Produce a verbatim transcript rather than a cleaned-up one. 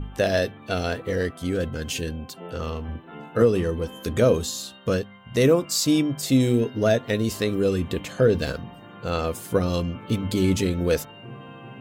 that uh, Eric, you had mentioned um, earlier with the ghosts, but they don't seem to let anything really deter them uh, from engaging with